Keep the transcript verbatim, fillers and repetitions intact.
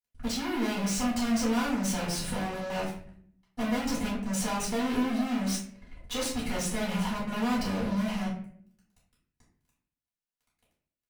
But human beings sometimes allow themselves to fall in love, and then to think themselves very ill-used, just because they have had no idea in their head.